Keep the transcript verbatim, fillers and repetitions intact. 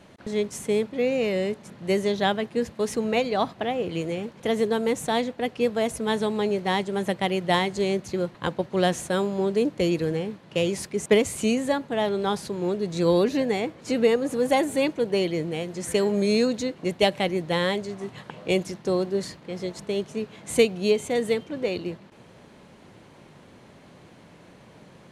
A gente sempre desejava que fosse o melhor para ele, né? Trazendo uma mensagem para que houvesse mais a humanidade, mais a caridade entre a população, o mundo inteiro, né? Que é isso que precisa para o nosso mundo de hoje, né? Tivemos os exemplos dele, né? De ser humilde, de ter a caridade de, entre todos, que a gente tem que seguir esse exemplo dele.